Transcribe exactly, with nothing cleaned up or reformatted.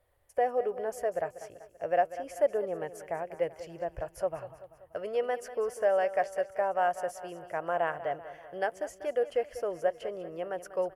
šestého dubna se vrací. Vrací se do Německa, kde dříve pracoval. V Německu se lékař setkává se svým kamarádem. Na cestě do Čech jsou zatčeni německou